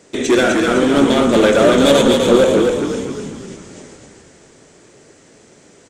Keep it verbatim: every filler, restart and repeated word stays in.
jiraan xanuuno maanta la yidhaahdo maradu tawaxud